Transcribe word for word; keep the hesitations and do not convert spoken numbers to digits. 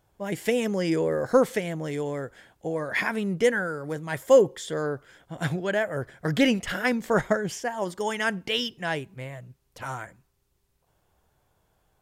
my family or her family, or or having dinner with my folks, or whatever, or getting time for ourselves, going on date night, man, time.